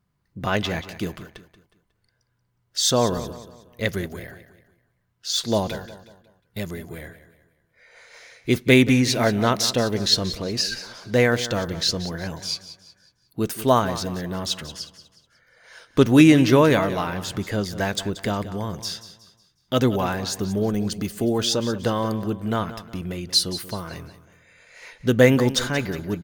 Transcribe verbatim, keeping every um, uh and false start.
by Jack Gilbert. Sorrow everywhere, slaughter everywhere. If babies are not starving someplace, they are starving somewhere else, with flies in their nostrils. But we enjoy our lives because that's what God wants. Otherwise, the mornings before summer dawn would not be made so fine. The Bengal tiger would